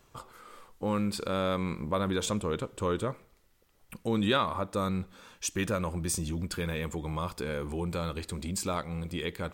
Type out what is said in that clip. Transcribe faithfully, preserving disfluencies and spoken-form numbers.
und ähm, war dann wieder Stammtorhüter. Und ja, hat dann später noch ein bisschen Jugendtrainer irgendwo gemacht. Er wohnt dann Richtung Dienstlaken, die Ecke, hat